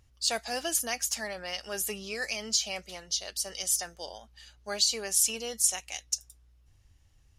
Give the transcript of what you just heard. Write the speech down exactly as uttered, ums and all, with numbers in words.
Sharapova's next tournament was the year-end championships in Istanbul, where she was seeded second.